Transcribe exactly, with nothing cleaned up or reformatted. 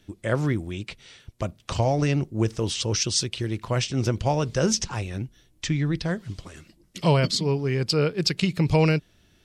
every week. But call in with those Social Security questions. And, Paul, it does tie in to your retirement plan. Oh, absolutely. It's a it's a key component.